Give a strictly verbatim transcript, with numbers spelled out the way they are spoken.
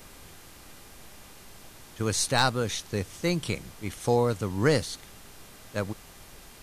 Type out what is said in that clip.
to establish the thinking before the risk that we